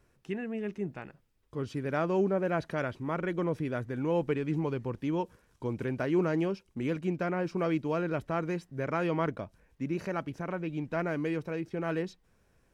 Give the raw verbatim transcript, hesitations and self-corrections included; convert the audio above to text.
¿Quién es Miguel Quintana? Considerado una de las caras más reconocidas del nuevo periodismo deportivo, con treinta y un años, Miguel Quintana es un habitual en las tardes de Radio Marca. Dirige la pizarra de Quintana en medios tradicionales